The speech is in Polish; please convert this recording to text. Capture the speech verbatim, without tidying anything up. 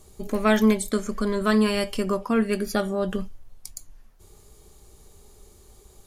upoważniać do wykonywania jakiegokolwiek zawodu.